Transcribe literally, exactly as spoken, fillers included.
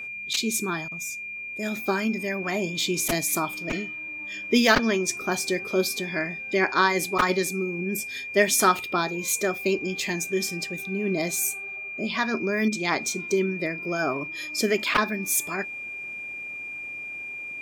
She smiles. They'll find their way, she says softly. The younglings cluster close to her, their eyes wide as moons, their soft bodies still faintly translucent with newness. They haven't learned yet to dim their glow, so the cavern sparkles.